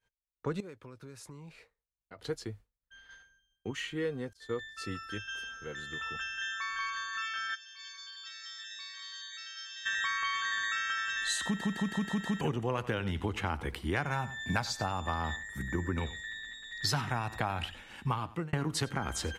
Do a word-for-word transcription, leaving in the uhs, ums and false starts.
Podívej, poletuje sníh. A přeci. Už je něco cítit ve vzduchu. Skut, kut, kut, kut, kut, kut. Odvolatelný počátek jara nastává v dubnu. Zahrádkář má plné ruce práce,